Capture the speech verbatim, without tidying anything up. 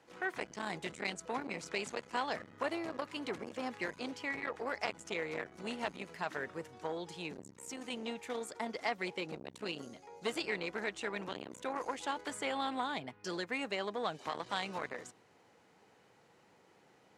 Perfect time to transform your space with color. Whether you're looking to revamp your interior or exterior, we have you covered with bold hues, soothing neutrals, and everything in between. Visit your neighborhood Sherwin-Williams store or shop the sale online. Delivery available on qualifying orders.